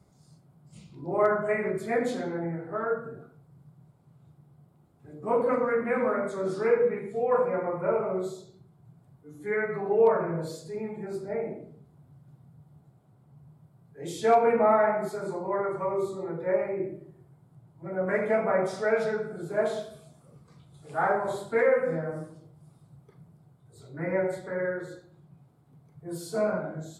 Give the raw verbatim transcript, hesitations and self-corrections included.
The Lord paid attention and He heard them. The book of remembrance was written before Him of those who feared the Lord and esteemed His name. They shall be mine, says the Lord of hosts, on the day when I make up my treasured possession, and I will spare them as a man spares his son.